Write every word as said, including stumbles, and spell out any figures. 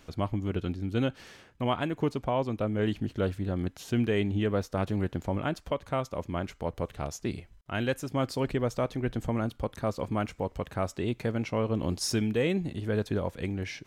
was machen würdet. In diesem Sinne nochmal eine kurze Pause und dann melde ich mich gleich wieder mit Simdane hier bei Starting Grid, dem Formel eins Podcast auf meinsportpodcast punkt de. Ein letztes Mal zurück hier bei Starting Grid, dem Formel eins Podcast auf meinsportpodcast punkt de. Kevin Scheuren und Simdane. Ich werde jetzt wieder auf Englisch